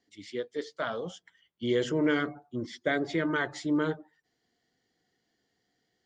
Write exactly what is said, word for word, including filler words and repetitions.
diecisiete estados y es una instancia máxima